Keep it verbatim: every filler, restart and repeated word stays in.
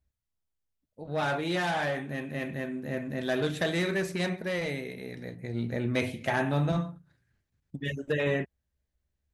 O había en, en, en, en, en- en la lucha libre siempre el, el- el mexicano, ¿no? Desde,